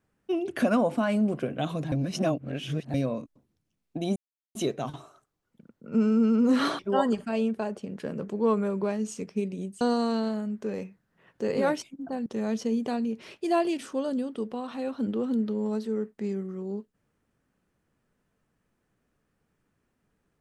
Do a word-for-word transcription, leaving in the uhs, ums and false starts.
嗯，可能我发音不准，然后他们像我们说没有理解到。嗯，刚刚你我发音发挺准的，不过没有关系，可以理解。嗯，对，对，而对，且意大对，而且意大利，意大利除了牛肚包，还有很多很多，就是比如